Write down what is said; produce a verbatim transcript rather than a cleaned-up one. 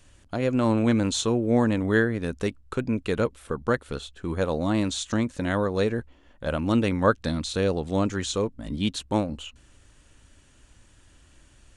I have known women so worn and weary that they couldn't get up for breakfast who had a lion's strength an hour later at a Monday markdown sale of laundry soap and Yeats bones.